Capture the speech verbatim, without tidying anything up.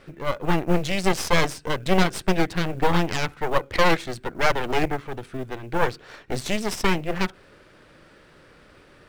uh, when, when Jesus says, uh, do not spend your time going after what perishes, but rather labor for the food that endures, is Jesus saying you have